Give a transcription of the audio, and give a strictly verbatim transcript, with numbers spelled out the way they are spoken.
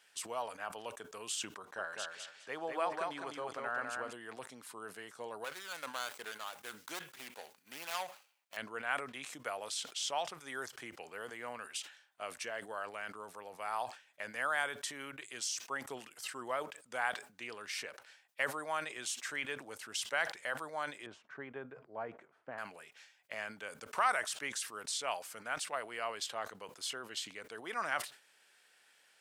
as well and have a look at those supercars. They will they welcome, welcome you with you open, open arms, arms, whether you're looking for a vehicle or whether you're in the market or not. They're good people. Nino and Renato Di Cubelis, salt of the earth people. They're the owners of Jaguar Land Rover Laval, and their attitude is sprinkled throughout that dealership. Everyone is treated with respect. Everyone is treated like family. And uh, the product speaks for itself, and that's why we always talk about the service you get there. We don't have to